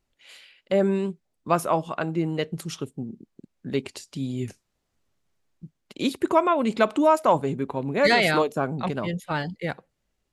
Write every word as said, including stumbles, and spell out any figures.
Ähm, was auch an den netten Zuschriften liegt, die ich bekommen habe. Und ich glaube, du hast auch welche bekommen, gell? Ja, ja, Leute sagen, auf genau. jeden Fall, ja.